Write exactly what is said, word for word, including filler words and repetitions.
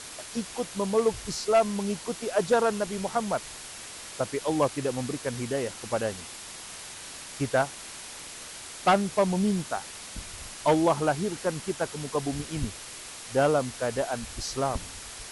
ikut memeluk Islam, mengikuti ajaran Nabi Muhammad, tapi Allah tidak memberikan hidayah kepadanya. Kita tanpa meminta, Allah lahirkan kita ke muka bumi ini dalam keadaan Islam,